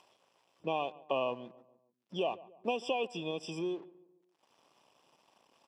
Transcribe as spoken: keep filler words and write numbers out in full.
那嗯 ，Yeah， 那下一集呢，其实